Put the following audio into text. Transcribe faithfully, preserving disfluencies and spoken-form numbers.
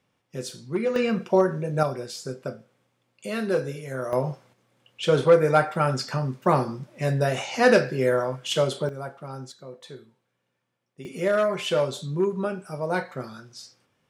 It's really important to notice that the end of the arrow shows where the electrons come from, and the head of the arrow shows where the electrons go to. The arrow shows movement of electrons.